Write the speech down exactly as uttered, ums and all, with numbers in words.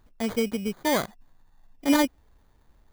like they did before. And I